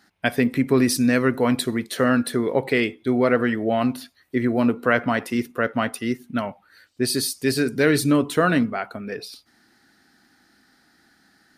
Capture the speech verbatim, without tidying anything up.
I think people is never going to return to, okay, do whatever you want. If you want to prep my teeth, prep my teeth. No, this is this is there is no turning back on this.